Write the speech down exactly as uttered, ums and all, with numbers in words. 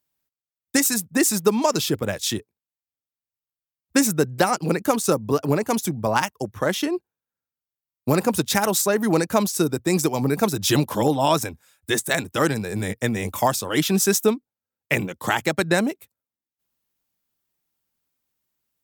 This is this is the mothership of that shit. This is the don. When it comes to when it comes to black oppression, when it comes to chattel slavery, when it comes to the things that when it comes to Jim Crow laws and this, that, and the third, and the, and the, and the incarceration system and the crack epidemic,